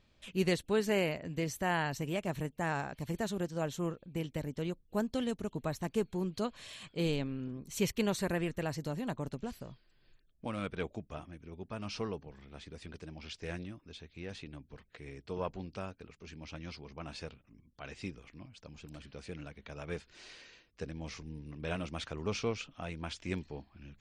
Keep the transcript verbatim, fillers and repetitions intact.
Y después de, de esta sequía que afecta, que afecta sobre todo al sur del territorio, ¿cuánto le preocupa? ¿Hasta qué punto, eh, si es que no se revierte la situación a corto plazo? Bueno, me preocupa. Me preocupa no solo por la situación que tenemos este año de sequía, sino porque todo apunta a que los próximos años pues, van a ser parecidos, ¿no? Estamos en una situación en la que cada vez tenemos veranos más calurosos, hay más tiempo en el